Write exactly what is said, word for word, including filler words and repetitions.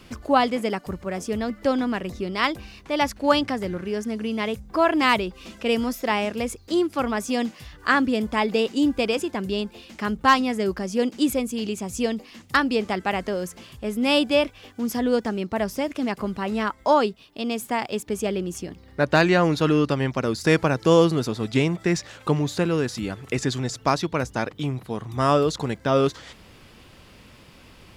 el cual desde la Corporación Autónoma Regional de las Cuencas de los Ríos Negro y Nare, Cornare, queremos traerles información ambiental de interés y también campañas de educación y sensibilización ambiental para todos. Sneider, un saludo también para usted que me acompaña hoy en esta especial emisión. Natalia, un saludo también para usted, para todos nuestros oyentes. Como usted lo decía, este es un espacio para estar informados, conectados